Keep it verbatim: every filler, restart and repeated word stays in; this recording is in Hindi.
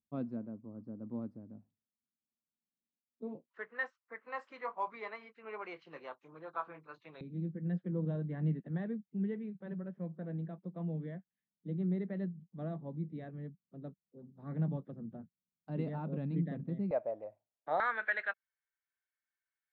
बहुत ज़्यादा, बहुत ज़्यादा, बहुत ज़्यादा। तो फ़िटनेस फ़िटनेस की जो हॉबी है ना, ये चीज़ मुझे बड़ी अच्छी लगी आपकी, मुझे काफ़ी इंटरेस्टिंग लगी क्योंकि फ़िटनेस पे लोग ज़्यादा ध्यान नहीं देते। मैं भी मुझे भी पहले बड़ा शौक था रनिंग का, अब तो कम हो गया है। लेकिन मेरे पहले बड़ा हॉबी थी यार, मुझे मतलब भागना बहुत पसंद था। अरे, ठीक है, आप और फ्री रनिंग टाइम करते में थे क्या पहले? हाँ, मैं पहले कर